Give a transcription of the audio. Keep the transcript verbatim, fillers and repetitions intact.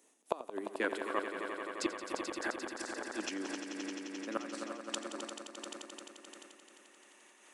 Father, he kept crying. The Jew. And I